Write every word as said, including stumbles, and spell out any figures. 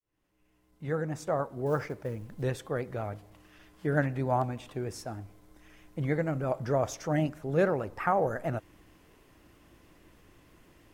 you're going to start worshiping this great God. You're going to do homage to His Son. And you're going to draw strength, literally, power, and